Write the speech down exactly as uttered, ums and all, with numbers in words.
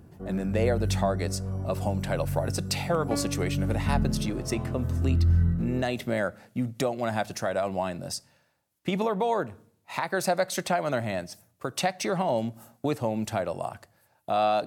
and then they are the targets of home title fraud. It's a terrible situation. If it happens to you, it's a complete nightmare. You don't want to have to try to unwind this. People are bored. Hackers have extra time on their hands. Protect your home with Home Title Lock. Uh,